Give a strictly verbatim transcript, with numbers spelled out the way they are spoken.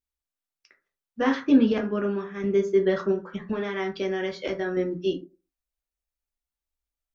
وقتی میگم برو مهندسی بخون که هنرم کنارش ادامه میدی